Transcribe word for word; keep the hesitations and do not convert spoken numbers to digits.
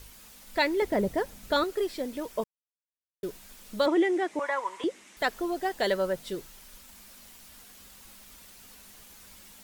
కండ్ల కనుక కాంక్రీషన్లు బహుళంగా కూడా ఉండి తక్కువగా కలవవచ్చు.